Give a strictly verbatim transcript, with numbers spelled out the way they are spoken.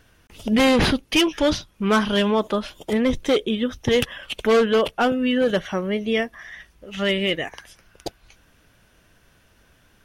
Desde sus tiempos más remotos, en este ilustre pueblo ha vivido la familia Reguera.